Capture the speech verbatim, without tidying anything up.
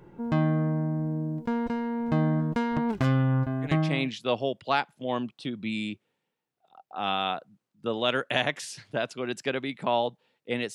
We're going to change the whole platform to be uh, the letter X. That's what it's going to be called. And it's